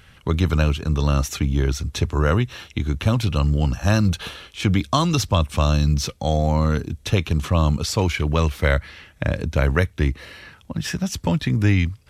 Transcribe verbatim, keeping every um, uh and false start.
were given out in the last three years in Tipperary. You could count it on one hand. Should be on-the-spot fines or taken from a social welfare uh, directly. Well, you see, that's pointing the